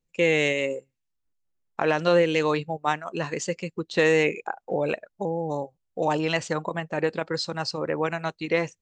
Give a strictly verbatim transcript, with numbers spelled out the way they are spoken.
que, hablando del egoísmo humano, las veces que escuché de, o, la- o, o alguien le hacía un comentario a otra persona sobre, bueno, no tires